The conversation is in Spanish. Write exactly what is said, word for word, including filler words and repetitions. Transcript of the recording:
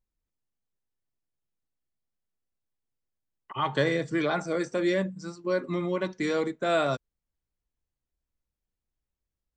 Ah, ok, es freelancer, está bien. Eso es buen- muy buena actividad ahorita.